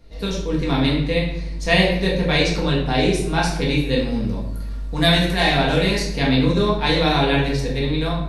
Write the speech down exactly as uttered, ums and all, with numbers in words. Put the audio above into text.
Últimamente se ha elegido este país como el país más feliz del mundo, una mezcla de valores que a menudo ha llevado a hablar de este término